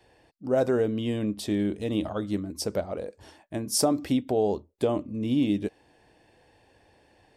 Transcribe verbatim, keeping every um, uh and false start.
rather immune to any arguments about it. And some people don't need